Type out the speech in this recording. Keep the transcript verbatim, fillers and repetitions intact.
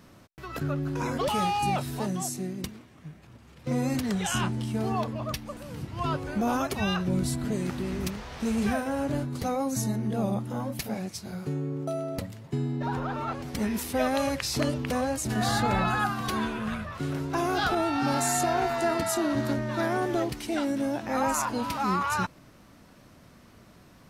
I get defensive and insecure. My own worst critic. Behind a closing door, I'm fragile. Infection, that's for sure. I put myself down to the ground. Oh, can I ask of you to